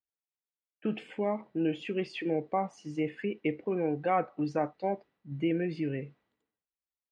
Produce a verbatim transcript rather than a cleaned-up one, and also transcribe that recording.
Toutefois, ne surestimons pas ses effets et prenons garde aux attentes démesurées.